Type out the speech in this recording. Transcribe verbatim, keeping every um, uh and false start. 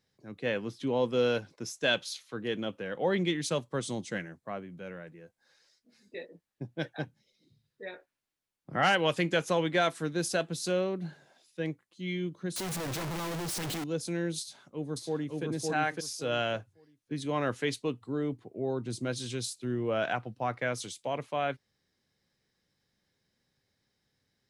Okay, let's do all the the steps for getting up there, or you can get yourself a personal trainer. Probably a better idea. Yeah. Yeah. Yeah. All right. Well, I think that's all we got for this episode. Thank you, Christy, for jumping on with us. Thank you, listeners. Over forty Over Fitness forty Hacks. Uh, please go on our Facebook group or just message us through uh, Apple Podcasts or Spotify.